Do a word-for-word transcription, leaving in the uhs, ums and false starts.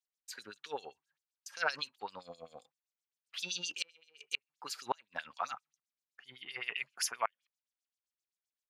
すると、さらにこの ピーエーエックスワイ になるのかな。ピーエーエックスワイ。